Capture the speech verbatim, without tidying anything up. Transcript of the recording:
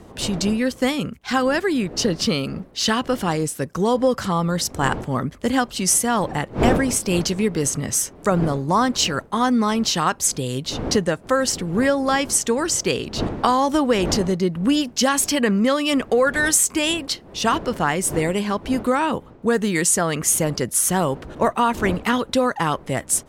You do your thing, however you cha-ching. Shopify is the global commerce platform that helps you sell at every stage of your business. From the launch your online shop stage to the first real-life store stage, all the way to the did we just hit a million orders stage. Shopify's there to help you grow. Whether you're selling scented soap or offering outdoor outfits,